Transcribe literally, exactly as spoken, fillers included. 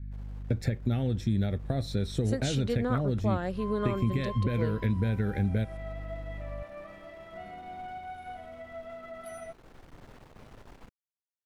a technology, not a process. So Since as a technology, reply, he went they on can get better and better and better.